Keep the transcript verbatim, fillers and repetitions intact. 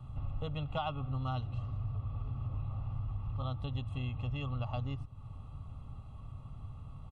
ابن كعب بن مالك. طبعا تجد في كثير من الأحاديث